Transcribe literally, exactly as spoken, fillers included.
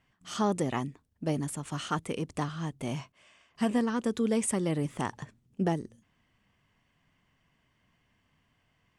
حاضراً بين صفحات إبداعاته. هذا العدد ليس للرثاء، بل